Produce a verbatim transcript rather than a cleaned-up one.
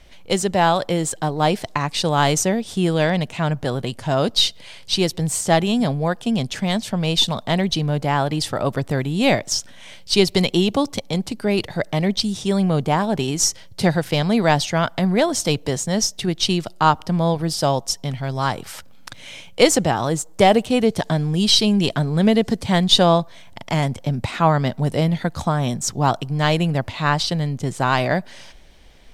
Isabel is a life actualizer, healer, and accountability coach. She has been studying and working in transformational energy modalities for over thirty years. She has been able to integrate her energy healing modalities to her family restaurant and real estate business to achieve optimal results in her life. Isabel is dedicated to unleashing the unlimited potential and empowerment within her clients while igniting their passion and desire